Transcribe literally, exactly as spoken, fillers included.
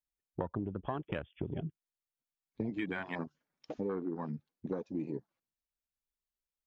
Welcome to the podcast, Julian. Thank you, Daniel. Hello, everyone. Glad to be here.